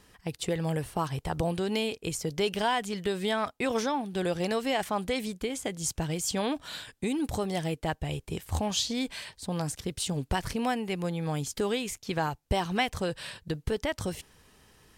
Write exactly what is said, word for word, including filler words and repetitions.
Actuellement, le phare est abandonné et se dégrade. Il devient urgent de le rénover afin d'éviter sa disparition. Une première étape a été franchie, son inscription au patrimoine des monuments historiques, ce qui va permettre de peut-être